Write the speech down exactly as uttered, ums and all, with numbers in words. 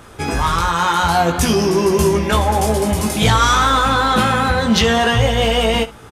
Ma tu non piangere.